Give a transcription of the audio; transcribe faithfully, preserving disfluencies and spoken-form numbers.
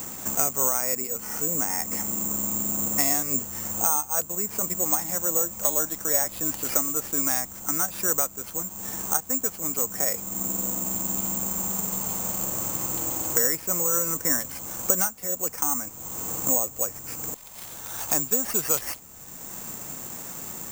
a variety of sumac. And uh, I believe some people might have aller allergic reactions to some of the sumacs. I'm not sure about this one. I think this one's okay. Very similar in appearance, but not terribly common in a lot of places. And this is a